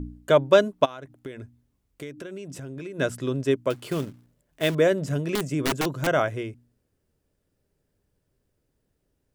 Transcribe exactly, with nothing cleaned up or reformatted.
Cubbon park पिणु केतिरनि ई झंगली नसलुनि जे पखियुनि ऐं ॿियनि झंगली जीव जो घरु आहे।